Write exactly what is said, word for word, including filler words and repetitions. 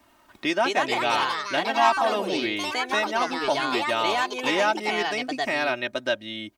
ဒေသခံတွေကလမ်းကဖောက်လုပ်မှုတွေဆယ်မြောင်းမှုပေါ်မှုတွေကြောင့်လေယာဉ်မြေသိမ်းပြီးခံရတာနဲ့ပတ်သက်ပြီး